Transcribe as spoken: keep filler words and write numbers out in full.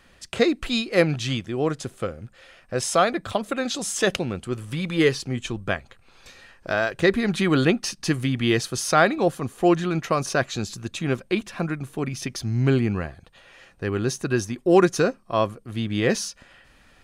K P M G, the auditor firm, has signed a confidential settlement with V B S Mutual Bank. Uh, K P M G were linked to V B S for signing off on fraudulent transactions to the tune of eight hundred forty-six million rand. They were listed as the auditor of V B S.